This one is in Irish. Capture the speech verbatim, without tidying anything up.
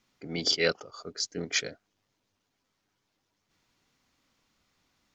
go míchéalach agus dúnadh sé.